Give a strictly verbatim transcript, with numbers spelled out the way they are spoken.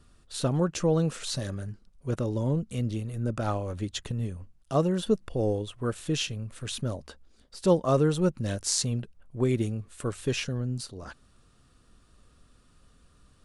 Some were trolling for salmon, with a lone Indian in the bow of each canoe. Others with poles were fishing for smelt. Still others with nets seemed waiting for fishermen's luck.